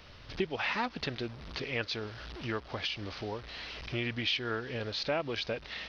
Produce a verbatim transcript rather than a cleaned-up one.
If people have attempted to answer your question before, you need to be sure and establish that